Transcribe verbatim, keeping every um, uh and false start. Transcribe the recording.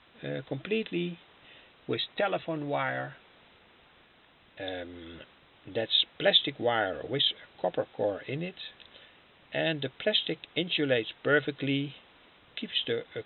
uh, completely with telephone wire. Um, that's plastic wire with a copper core in it, and the plastic insulates perfectly, keeps the uh,